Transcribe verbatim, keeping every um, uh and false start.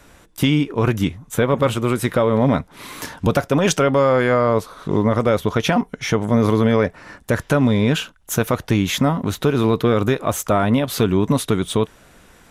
тій орді. Це, по-перше, дуже цікавий момент. Бо Тахтамиш, треба, я нагадаю слухачам, щоб вони зрозуміли, Тахтамиш – це фактично в історії Золотої Орди останній абсолютно сто відсотків